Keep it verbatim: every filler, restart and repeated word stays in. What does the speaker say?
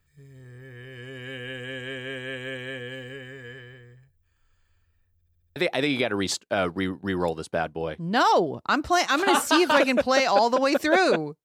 I think I think you got to re uh, re re-roll this bad boy. No, I'm playing. I'm going to see if I can play all the way through.